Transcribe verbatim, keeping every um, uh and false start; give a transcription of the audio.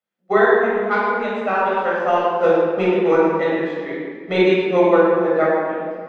Where can how can we establish ourselves to maybe go into industry, maybe to go work for the government?